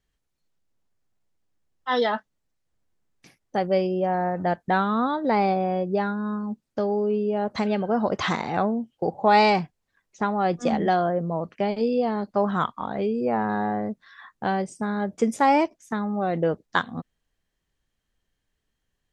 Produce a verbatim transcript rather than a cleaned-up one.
Sao vậy? Tại vì à, đợt đó là do tôi à, tham gia một cái hội thảo của khoa, xong rồi trả Ừ. lời một cái à, câu hỏi à, à, sa- chính xác, xong rồi được tặng